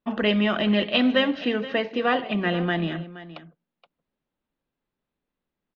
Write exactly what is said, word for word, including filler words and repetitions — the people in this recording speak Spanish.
un premio en el Emden Film Festival en Alemania.